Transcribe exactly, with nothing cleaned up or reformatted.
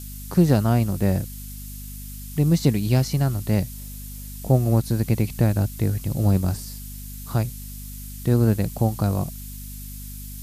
苦じゃないので、で、むしろ癒しなので、今後も続けていきたいなっていうふうに思います。はい。ということで、今回は